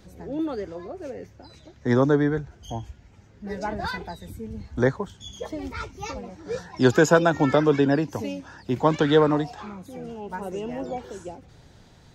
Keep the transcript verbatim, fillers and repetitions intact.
Uno de los dos debe de estar. ¿Y dónde viven? Oh. En el barrio de Santa Cecilia. ¿Lejos? Sí. ¿Y ustedes andan juntando el dinerito? Sí. ¿Y cuánto llevan ahorita? No sé. No sabemos ya.